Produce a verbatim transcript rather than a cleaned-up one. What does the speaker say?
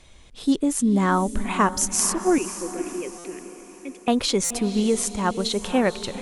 He is now perhaps sorry for what he has done and anxious to re-establish a character.